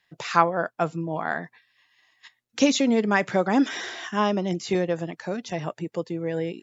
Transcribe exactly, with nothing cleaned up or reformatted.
Power of More. In case you're new to my program, I'm an intuitive and a coach. I help people do really